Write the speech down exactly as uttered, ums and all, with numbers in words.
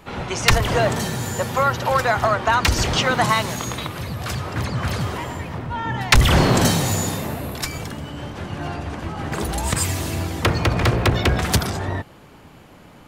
This isn't good. The First Order are about to secure the hangar.